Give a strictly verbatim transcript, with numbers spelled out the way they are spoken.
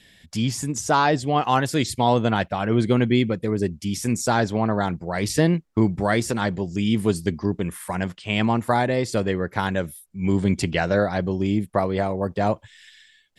decent size one, honestly, smaller than I thought it was going to be, but there was a decent size one around Bryson, who Bryson, I believe, was the group in front of Cam on Friday. So they were kind of moving together, I believe, probably how it worked out.